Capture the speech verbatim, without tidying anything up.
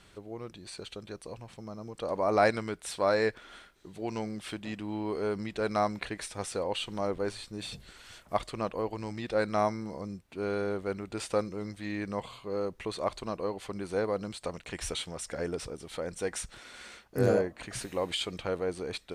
wohne, die ist ja Stand jetzt auch noch von meiner Mutter, aber alleine mit zwei Wohnungen, für die du äh, Mieteinnahmen kriegst, hast ja auch schon mal, weiß ich nicht, achthundert Euro nur Mieteinnahmen und äh, wenn du das dann irgendwie noch äh, plus achthundert Euro von dir selber nimmst, damit kriegst du schon was Geiles. Also für eins Komma sechs äh, Ja. kriegst du, glaube ich, schon teilweise echt